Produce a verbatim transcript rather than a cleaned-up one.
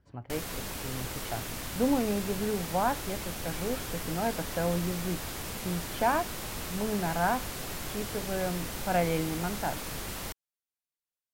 смотреть именно сейчас. Думаю, не удивлю вас, если скажу, что кино это целый язык. Сейчас мы на раз считываем параллельный монтаж.